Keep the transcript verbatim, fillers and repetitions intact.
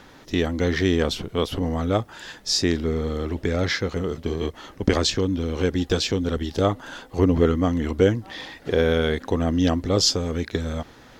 été engagé à ce, à ce moment-là, c'est le, l'O P H, de, l'opération de réhabilitation de l'habitat, renouvellement urbain, euh, qu'on a mis en place avec... Euh,